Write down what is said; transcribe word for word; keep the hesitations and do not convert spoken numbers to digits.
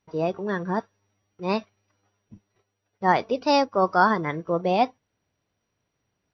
chị ấy cũng ăn hết. Next. Rồi, tiếp theo cô có hình ảnh của bé